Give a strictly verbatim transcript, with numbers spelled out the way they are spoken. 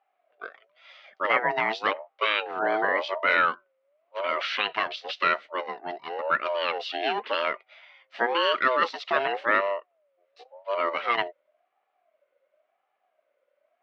Whenever there's like big rumors about, you know, shakeups and stuff with the, with the, in the M C U camp, for me, unless it's coming from, you know, the head of